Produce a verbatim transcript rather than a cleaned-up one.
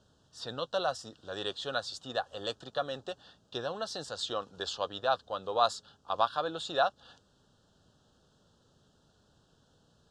Se nota la, la dirección asistida eléctricamente, que da una sensación de suavidad cuando vas a baja velocidad,